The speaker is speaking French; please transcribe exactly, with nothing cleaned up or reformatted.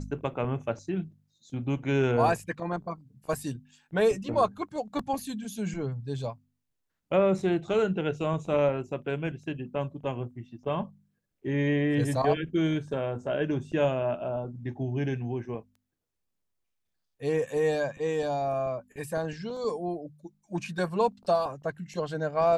c'était pas quand même facile. Surtout que... Ouais, c'était quand même pas facile. Mais dis-moi, que, que penses-tu de ce jeu, déjà? Euh, c'est très intéressant. Ça, ça permet de se détendre tout en réfléchissant. Et je ça. dirais que ça, ça aide aussi à, à découvrir de nouveaux joueurs. Et, et, et, euh, et c'est un jeu où, où tu développes ta, ta culture générale,